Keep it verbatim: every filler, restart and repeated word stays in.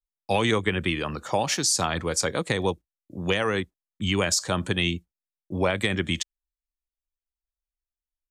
or you're going to be on the cautious side where it's like, okay, well, we're a U S company. We're going to be